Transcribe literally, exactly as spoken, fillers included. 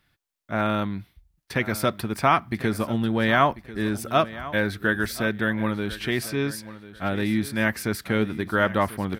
um, take us up to the top, because the only way out is up. As Gregor said during one of those chases, uh, they used an access code that they grabbed off one of the